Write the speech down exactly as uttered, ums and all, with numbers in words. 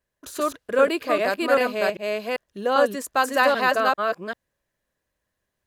सूट ready खेळटात मरे हे, लज दिसपाक जाय हांकां.